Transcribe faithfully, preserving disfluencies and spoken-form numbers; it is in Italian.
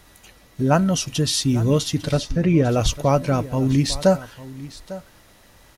L'anno successivo si trasferì alla squadra paulista.